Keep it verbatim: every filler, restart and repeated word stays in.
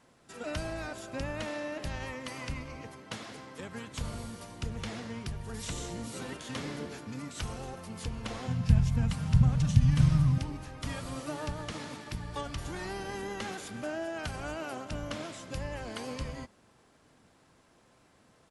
Every turn in Harry, every music you needs help from someone just as much as you give love on Christmas Day.